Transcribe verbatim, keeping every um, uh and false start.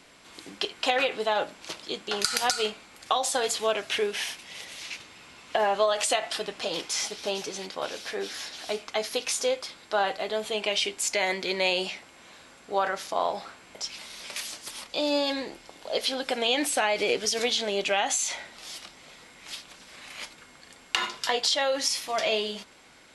carry it without it being too heavy. Also, it's waterproof. Uh, well, except for the paint. The paint isn't waterproof. I, I fixed it, but I don't think I should stand in a waterfall. Um, if you look on the inside, it was originally a dress. I chose for a